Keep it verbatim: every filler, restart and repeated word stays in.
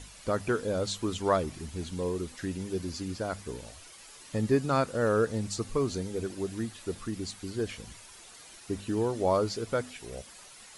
Doctor S. was right in his mode of treating the disease after all, and did not err in supposing that it would reach the predisposition. The cure was effectual.